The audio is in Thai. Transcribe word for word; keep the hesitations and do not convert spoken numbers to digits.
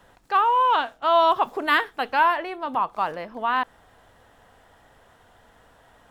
ก็เออขอบคุณนะแต่ก็รีบมาบอกก่อนเลยเพราะว่า